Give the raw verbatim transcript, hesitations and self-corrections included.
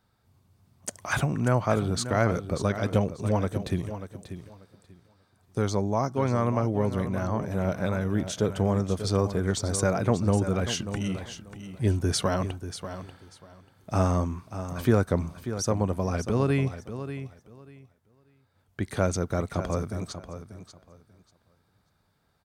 I don't know how to describe it, but like I don't want to continue. There's a lot going on in my world right now, and I, and I reached out to one of the facilitators, and I said, I don't know that I should be in this round. Um, I feel like I'm somewhat of a liability because I've got a couple other things.